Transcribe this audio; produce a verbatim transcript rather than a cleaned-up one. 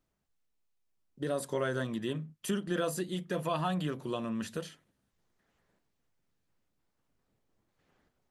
Biraz kolaydan gideyim. Türk lirası ilk defa hangi yıl kullanılmıştır?